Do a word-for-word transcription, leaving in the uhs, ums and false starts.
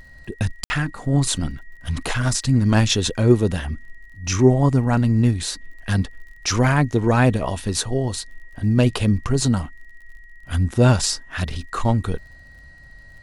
to attack horsemen, and casting the meshes over them, draw the running noose, and drag the rider off his horse, and make him prisoner. And thus had he conquered.